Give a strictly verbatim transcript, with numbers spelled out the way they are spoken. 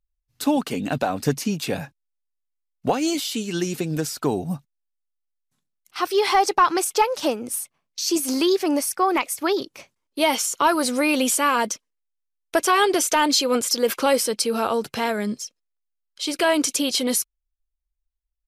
Talking about a teacher. Why is she leaving the school? Have you heard about Miss Jenkins? She's leaving the school next week. Yes, I was really sad. But I understand she wants to live closer to her old parents. She's going to teach in a school.